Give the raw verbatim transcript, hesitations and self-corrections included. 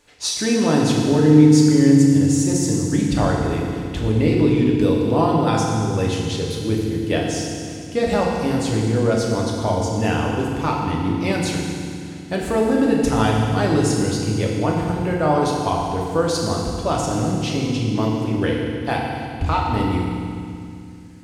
streamlines your ordering experience, and assists in retargeting to enable you to build long-lasting relationships with your guests. Get help answering your restaurant's calls now with Popmenu Answering. And for a limited time, my listeners can get one hundred dollars off their first month plus an unchanging monthly rate at Popmenu